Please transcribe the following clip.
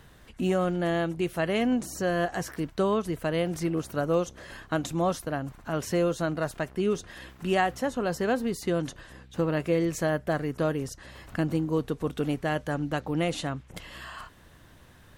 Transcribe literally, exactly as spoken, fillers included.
i on eh, diferents eh, escriptors, diferents il·lustradors ens mostren els seus en respectius viatges o les seves visions sobre aquells eh, territoris que han tingut oportunitat eh, de conèixer.